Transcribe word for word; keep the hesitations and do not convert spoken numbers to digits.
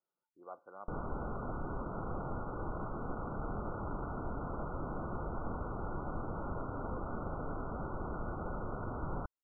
y Barcelona.